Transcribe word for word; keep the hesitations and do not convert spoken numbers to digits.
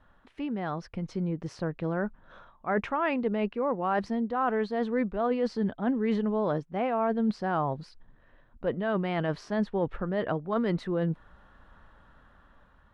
females," continued the circular, "are trying to make your wives and daughters as rebellious and unreasonable as they are themselves. But no man of sense will permit a woman to